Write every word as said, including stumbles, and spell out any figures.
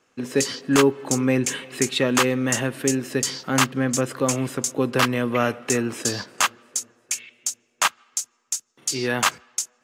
से लोग को मिल शिक्षा ले महफिल से। अंत में बस कहूँ सबको धन्यवाद दिल से। या